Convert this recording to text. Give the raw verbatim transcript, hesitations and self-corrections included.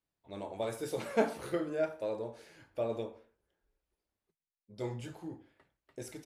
Non, non, on va rester sur la première, pardon, pardon. Donc du coup, est-ce que